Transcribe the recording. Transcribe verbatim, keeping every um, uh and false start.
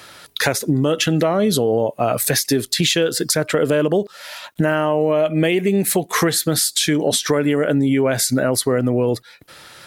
custom merchandise or uh, festive T-shirts, et cetera available. Now, uh, mailing for Christmas to Australia and the U S and elsewhere in the world